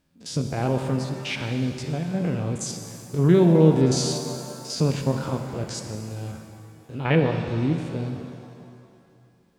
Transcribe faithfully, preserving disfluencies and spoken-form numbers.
some battlefronts with China too. I, I don't know. It's the real world is so much more complex than uh, than I want to believe. Uh,